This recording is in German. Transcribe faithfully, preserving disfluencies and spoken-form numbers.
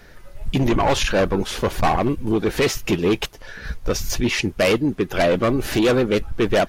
In dem Ausschreibungsverfahren wurde festgelegt, dass zwischen beiden Betreibern faire Wettbewerb